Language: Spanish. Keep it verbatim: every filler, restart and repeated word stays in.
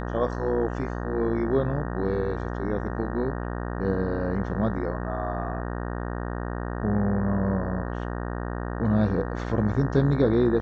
trabajo fijo y bueno, pues estudié hace poco eh, informática, una, una, una formación técnica que hay de